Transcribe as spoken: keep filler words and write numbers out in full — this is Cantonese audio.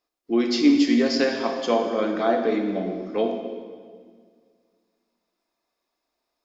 會簽署一些合作諒解備忘錄。